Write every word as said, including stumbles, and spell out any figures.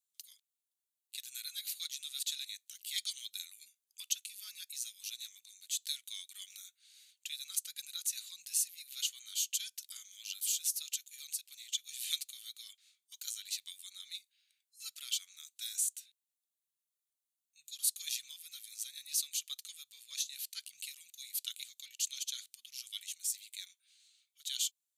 Kiedy na rynek wchodzi nowe wcielenie takiego modelu, oczekiwania i założenia mogą być tylko ogromne. Czy jedenasta generacja Hondy Civic weszła na szczyt, a może wszyscy oczekujący po niej czegoś wyjątkowego okazali się bałwanami? Zapraszam na test. Górsko-zimowe nawiązania nie są przypadkowe, bo właśnie w takim kierunku i w takich okolicznościach podróżowaliśmy Civiciem. Chociaż